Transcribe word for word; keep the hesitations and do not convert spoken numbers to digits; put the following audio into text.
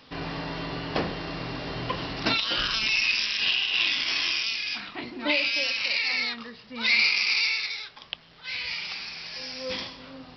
I know. I understand.